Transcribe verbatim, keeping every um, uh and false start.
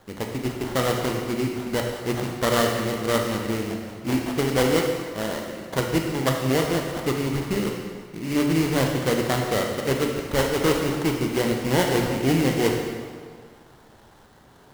Вы хотите стыковаться в действиях этих поражений в разное время. И что удалось, как быть невозможно перенести, и вы не знаете, как до конца. Это очень успехи, где они много, очень умный гость.